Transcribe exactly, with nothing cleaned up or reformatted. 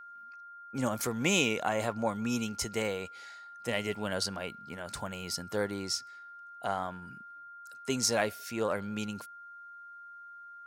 you know, and for me, I have more meaning today than I did when I was in my, you know, twenties and thirties. Um, things that I feel are meaningful